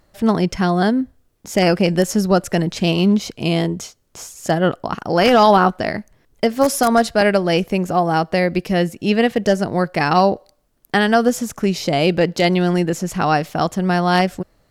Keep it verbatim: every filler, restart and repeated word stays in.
Definitely tell him, say, okay, this is what's going to change, and set it, lay it all out there. It feels so much better to lay things all out there, because even if it doesn't work out, and I know this is cliche, but genuinely this is how I felt in my life.